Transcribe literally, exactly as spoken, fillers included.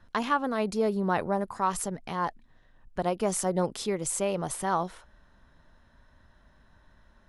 I have an idea you might run across him at, but I guess I don't care to say myself.